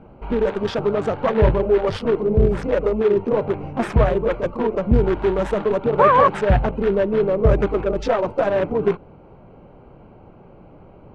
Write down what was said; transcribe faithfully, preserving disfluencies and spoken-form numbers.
Вперед вышагу назад по новому маршруту, неизведанные тропы осваивать так круто. Минуту назад была первая порция адреналина, но это только начало, вторая будет.